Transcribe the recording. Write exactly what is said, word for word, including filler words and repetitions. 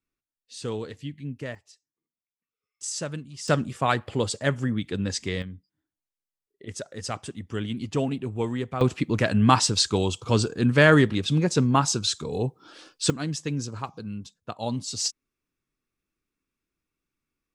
So if you can get seventy, seventy-five plus every week in this game, it's it's absolutely brilliant. You don't need to worry about people getting massive scores, because invariably, if someone gets a massive score, sometimes things have happened that aren't sustainable.